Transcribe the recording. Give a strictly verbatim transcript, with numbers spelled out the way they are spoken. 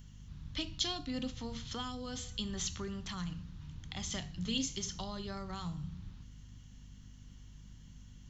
Picture beautiful flowers in the springtime, except this is all year round.